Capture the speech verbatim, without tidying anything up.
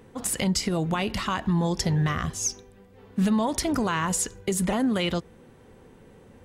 melts into a white-hot molten mass. The molten glass is then ladled